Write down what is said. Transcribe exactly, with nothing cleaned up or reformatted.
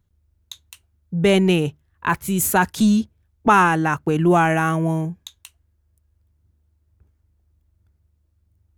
Benin àti Ṣakí pààlà pẹ̀lú ara wọn.